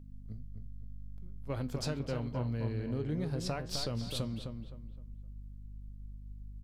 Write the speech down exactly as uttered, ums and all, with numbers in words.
hvor han fortalte om, om øh, noget Lynge havde sagt, som, som, som